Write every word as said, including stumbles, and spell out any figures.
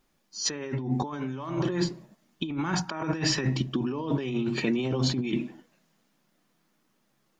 Se educó en Londres y más tarde se tituló de ingeniero civil.